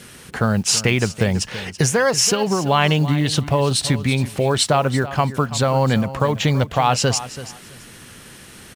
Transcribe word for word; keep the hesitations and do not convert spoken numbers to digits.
current state of things. Is there a silver lining, do you suppose, to being forced out of your comfort zone and approaching the process